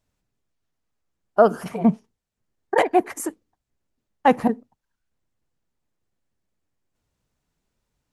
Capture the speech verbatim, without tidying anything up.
OK，可是，哎，可